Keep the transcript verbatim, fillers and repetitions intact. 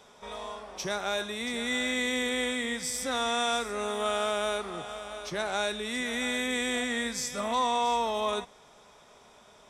که علی سرور که علی